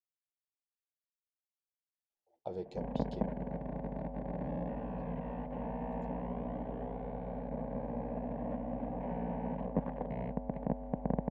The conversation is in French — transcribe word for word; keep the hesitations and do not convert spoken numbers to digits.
avec un piquet.